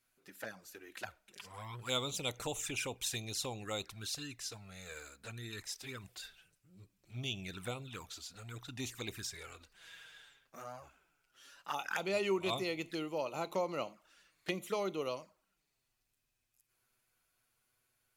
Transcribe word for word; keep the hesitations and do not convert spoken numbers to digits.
åttiofem så är det ju klart liksom. Ja, och även sån där coffee shop singer-songwriter-musik som är, den är extremt mingelvänlig också, så den är också diskvalificerad. Ja, ja men jag gjorde ja. ett eget urval. Här kommer de. Pink Floyd då då.